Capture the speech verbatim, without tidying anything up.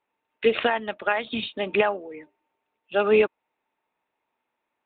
специально праздничный для Оли, чтобы ее